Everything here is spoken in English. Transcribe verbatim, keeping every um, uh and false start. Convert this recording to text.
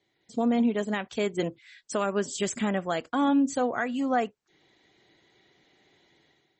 woman who doesn't have kids. And so I was just kind of like, um, so are you like